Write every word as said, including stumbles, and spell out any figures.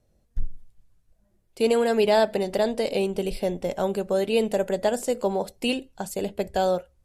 Tiene una mirada penetrante e inteligente, aunque podría interpretarse como hostil hacia el espectador.